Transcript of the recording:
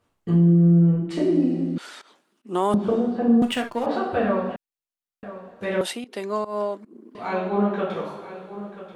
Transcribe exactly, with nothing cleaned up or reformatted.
Mm, sí, No suelo hacer muchas cosas, pero, pero sí, tengo alguno que otro hobby.